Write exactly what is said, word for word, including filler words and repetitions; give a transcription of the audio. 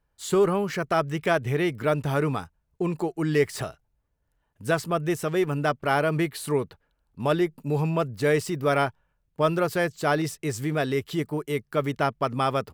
सोह्रौँ शताब्दीका धेरै ग्रन्थहरूमा उनको उल्लेख छ, जसमध्ये सबैभन्दा प्रारम्भिक स्रोत मलिक मुहम्मद जयसीद्वारा पन्ध्र सय चालिस इस्वीमा लेखिएको एक कविता पद्मावत